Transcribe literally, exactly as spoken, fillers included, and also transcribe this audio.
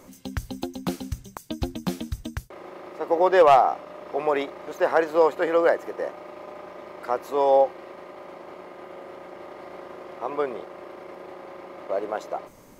さあここでは重り、そして針竿を一広ぐらいつけてカツオを半分に割りました。